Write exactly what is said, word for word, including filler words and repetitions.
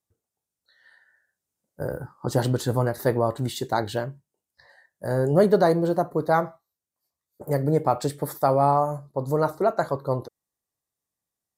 Chociażby Czerwone jak cegła oczywiście także. No i dodajmy, że ta płyta, jakby nie patrzeć, powstała po dwunastu latach, odkąd